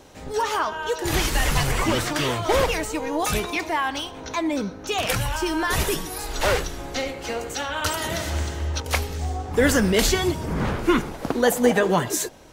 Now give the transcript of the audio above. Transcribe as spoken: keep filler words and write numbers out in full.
Wow, you completed that event quickly. Here's your reward. Take your bounty and then dance to my beat. Take your time. There's a mission? Hm, let's leave at once.